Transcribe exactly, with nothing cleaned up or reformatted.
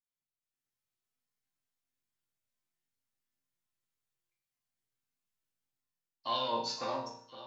آه، استغربت، آه.